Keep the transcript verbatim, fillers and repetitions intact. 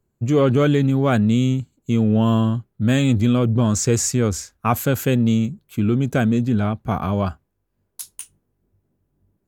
ojú ọjọ́ lẹ́ni wà ní ìwọ̀n mẹ́rìndínlọ́gbọ̀n celsius, afẹ́fẹ́ ní kìlómítà méjìlá per hour.